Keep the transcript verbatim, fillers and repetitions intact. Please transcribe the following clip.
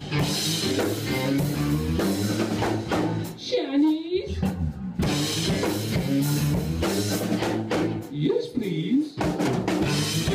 Shanice? Yes, please.